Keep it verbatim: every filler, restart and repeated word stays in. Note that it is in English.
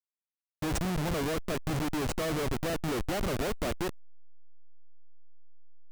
If you want to work like you do your starter of the class, you're going to work like it.